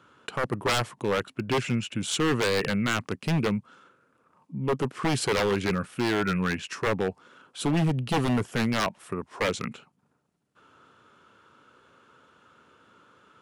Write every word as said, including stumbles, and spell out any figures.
topographical expeditions to survey and map the kingdom, but the priests had always interfered and raised trouble, so we had given the thing up for the present.